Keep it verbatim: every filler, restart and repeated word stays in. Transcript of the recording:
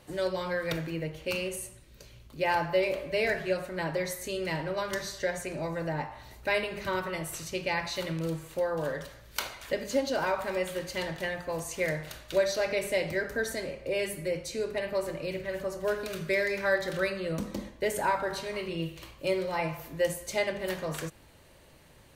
no longer going to be the case. Yeah, they, they are healed from that. They're seeing that, no longer stressing over that, finding confidence to take action and move forward. The potential outcome is the Ten of Pentacles here, which, like I said, your person is the Two of Pentacles and Eight of Pentacles, working very hard to bring you this opportunity in life, this Ten of Pentacles.